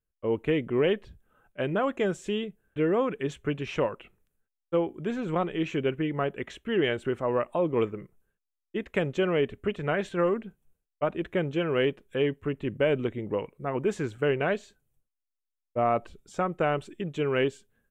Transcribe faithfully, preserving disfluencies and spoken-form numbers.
Okay, great. And now we can see the road is pretty short. So this is one issue that we might experience with our algorithm. It can generate a pretty nice road, but it can generate a pretty bad looking road. Now this is very nice, but sometimes it generates